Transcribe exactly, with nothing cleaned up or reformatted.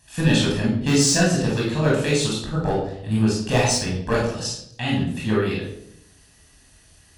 Finished with him, his sensitively colored face was purple, and he was gasping, breathless, and infuriated.